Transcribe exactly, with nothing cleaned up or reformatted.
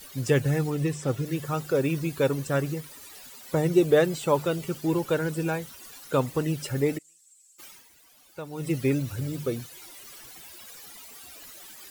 जॾहिं मुंहिंजे सभिनी खां क़रीबी कर्मचारीअ पंहिंजे ॿियनि शौक़नि खे पूरो करण जे लाइ कंपनी छॾे ॾिनी, त मुंहिंजी दिलि भॼी पई।